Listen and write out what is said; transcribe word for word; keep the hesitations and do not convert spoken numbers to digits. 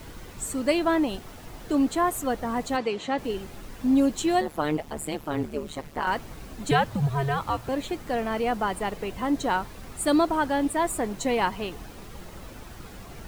सुदैवाने तुमच्या स्वतःच्या देशातील म्युच्युअल फंड असे फंड देऊ शकतात ज्या तुम्हाला आकर्षित करणाऱ्या बाजारपेठांच्या समभागांचा संचय आहे.